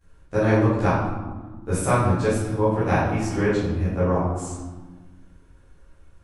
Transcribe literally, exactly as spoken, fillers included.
Then I looked up. The sun had just come over that east ridge and hit the rocks.